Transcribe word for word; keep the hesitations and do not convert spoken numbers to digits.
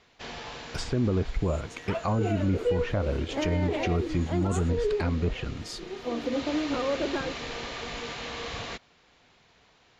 A symbolist work, it arguably foreshadows James Joyce's modernist ambitions.